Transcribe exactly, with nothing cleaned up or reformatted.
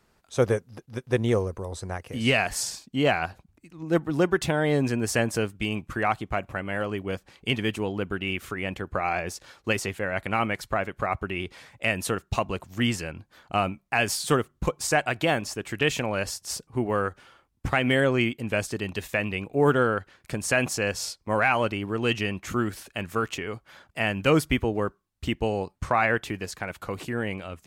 So the, the the neoliberals in that case. Yes. Yeah. Liber- libertarians in the sense of being preoccupied primarily with individual liberty, free enterprise, laissez-faire economics, private property, and sort of public reason, um, as sort of put set against the traditionalists who were primarily invested in defending order, consensus, morality, religion, truth, and virtue. And those people were people prior to this kind of cohering of